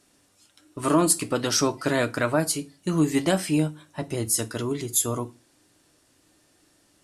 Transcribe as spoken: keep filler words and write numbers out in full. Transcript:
Вронский подошел к краю кровати и, увидав ее, опять закрыл лицо руками.